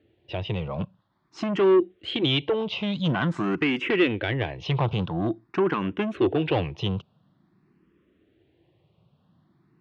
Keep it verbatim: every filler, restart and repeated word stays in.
详细内容：新州、悉尼东区一男子被确认感染新冠病毒，州长敦促公众今